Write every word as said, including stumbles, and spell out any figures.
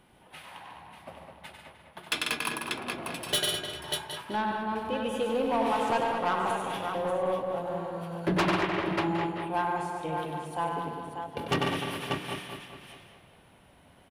Nah, nanti di sini mau masak rames atau uh, rames daging sapi.